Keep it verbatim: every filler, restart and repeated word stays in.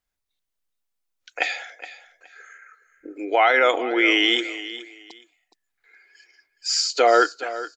why don't we start